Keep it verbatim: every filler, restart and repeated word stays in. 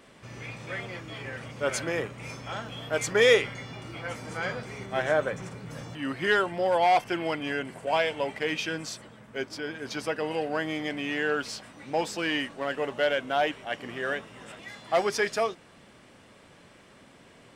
Bring in here. That's me. Huh? That's me. You have tinnitus? I have it. You hear more often when you're in quiet locations. It's, it's just like a little ringing in the ears. Mostly when I go to bed at night, I can hear it. I would say tell